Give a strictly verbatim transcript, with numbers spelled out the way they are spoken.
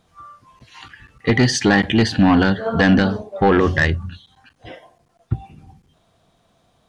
It is slightly smaller than the holotype.